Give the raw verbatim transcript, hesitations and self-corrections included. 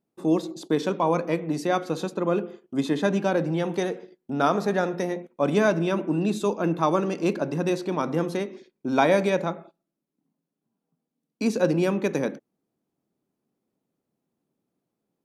Force special power act, जिसे आप सशस्त्र बल विशेषाधिकार अधिनियम के नाम से जानते हैं, और यह अधिनियम उन्नीस सौ अंठावन में एक अध्यादेश के माध्यम से लाया गया था। इस अधिनियम के तहत